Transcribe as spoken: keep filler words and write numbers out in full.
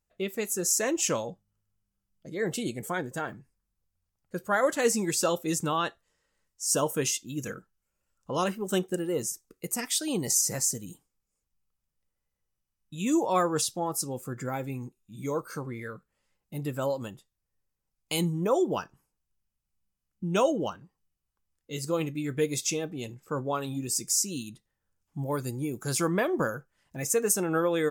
If it's essential, I guarantee you can find the time. Because prioritizing yourself is not selfish either. A lot of people think that it is. It's actually a necessity. You are responsible for driving your career and development. And no one, no one is going to be your biggest champion for wanting you to succeed more than you. Because remember, and I said this in an earlier